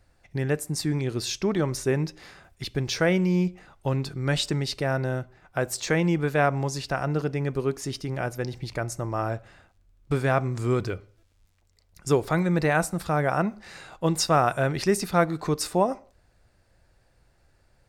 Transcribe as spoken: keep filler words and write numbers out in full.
in den letzten Zügen ihres Studiums sind. Ich bin Trainee und möchte mich gerne als Trainee bewerben, muss ich da andere Dinge berücksichtigen, als wenn ich mich ganz normal bewerben würde. So, fangen wir mit der ersten Frage an. Und zwar, ähm, ich lese die Frage kurz vor.